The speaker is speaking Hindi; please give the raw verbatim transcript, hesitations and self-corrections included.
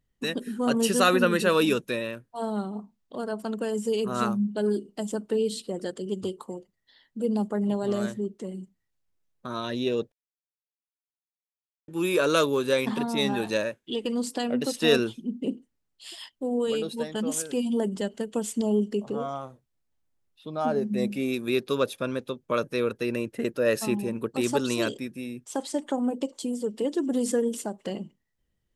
हैं। वो अच्छे हमेशा साबित सही हमेशा वही होते हैं। होते हैं। हाँ, और अपन को ऐसे हाँ। एग्जाम्पल ऐसा पेश किया जाता है कि देखो, बिना पढ़ने वाले हाँ। ऐसे होते हैं। हाँ ये होता पूरी अलग हो जाए, इंटरचेंज हो हाँ, जाए। लेकिन उस टाइम बट तो बहुत स्टिल। वो बट एक उस टाइम होता है ना, तो हमें, स्टेन लग जाता है पर्सनैलिटी पे। हाँ, सुना देते हैं हम्म। कि ये तो बचपन में तो पढ़ते वढ़ते ही नहीं थे, तो ऐसे हाँ, ही थे, इनको और टेबल नहीं सबसे आती थी। सबसे ट्रॉमेटिक चीज होती है जब रिजल्ट्स आते हैं।